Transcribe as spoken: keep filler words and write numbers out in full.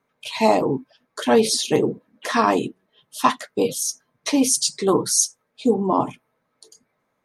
rhew, croesryw, caib, ffacbys, clust dlws, hiwmor.